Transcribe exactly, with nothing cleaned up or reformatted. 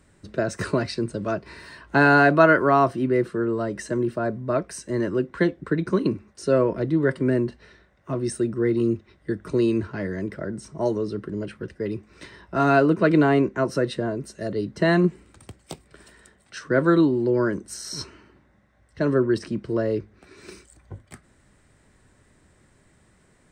Past collections I bought. Uh, I bought it raw off eBay for like seventy-five bucks, and it looked pre pretty clean. So I do recommend, obviously, grading your clean higher end cards. All those are pretty much worth grading. Uh, it looked like a nine. Outside shots at a ten. Trevor Lawrence. Kind of a risky play.